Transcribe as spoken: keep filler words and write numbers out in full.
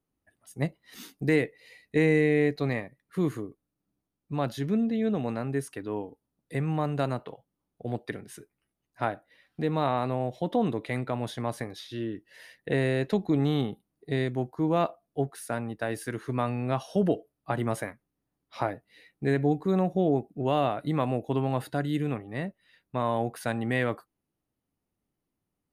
なりますね。で、えっとね、夫婦、まあ自分で言うのもなんですけど、円満だなと思ってるんです。はい。で、まあ、あの、ほとんど喧嘩もしませんし、えー特に、えー僕は奥さんに対する不満がほぼありません。はい。で、僕の方は、今もう子供がふたりいるのにね、まあ、奥さんに迷惑